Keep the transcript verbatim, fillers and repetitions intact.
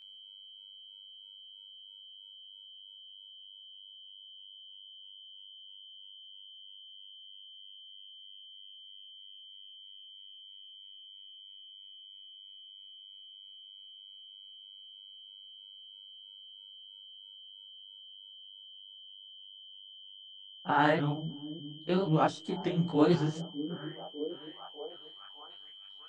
Ah, eu, eu acho que tem coisas